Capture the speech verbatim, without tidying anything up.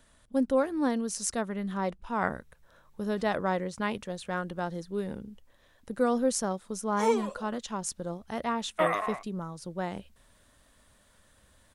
When Thornton Lyne was discovered in Hyde Park, with Odette Rider's nightdress round about his wound, the girl herself was lying in a cottage hospital at Ashford, fifty miles away.